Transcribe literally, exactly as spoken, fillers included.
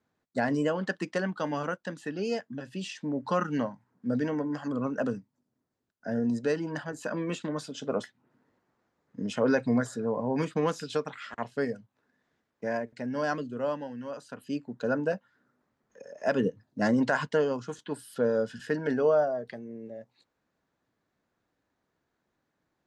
يعني لو أنت بتتكلم كمهارات تمثيلية ما فيش مقارنة ما بينه وما بين محمد رمضان أبدًا. أنا بالنسبة لي إن أحمد السقا مش ممثل شاطر أصلًا. مش هاقول لك ممثل هو هو مش ممثل شاطر حرفيًا. ك كإن هو يعمل دراما وإن هو يأثّر فيك والكلام ده أبدًا. يعني أنت حتى لو شُفته في في الفيلم اللي هو كان